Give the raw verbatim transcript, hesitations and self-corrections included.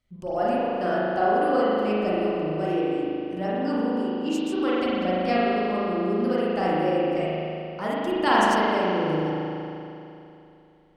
ಬಾಲಿವುಡ್‌ನ ತವರು ಅಂತ್ಲೇ ಕರೆಯೋ ಮುಂಬೈಯಲ್ಲಿ ರಂಗಭೂಮಿ ಇಷ್ಟ್ರ ಮಟ್ಟಿಗ್ ಗಟ್ಯಾಗ್ ಉಳ್ಕೊಂಡು ಮುಂದ್ವರೀತಾ ಇದೆ ಅಂದ್ರೆ ಅದ್ಕಿಂತ ಆಶ್ಚರ್ಯ ಇನ್ನೊಂದಿಲ್ಲ.